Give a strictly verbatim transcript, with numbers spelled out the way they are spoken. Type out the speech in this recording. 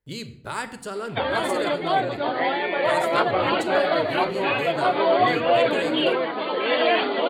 ఈ బ్యాట్ చాలా నాసిరకంగా ఉంది. కాస్త మంచి బ్యాట్ ఏదీ లేదా? మీ దగ్గర ఏముంది?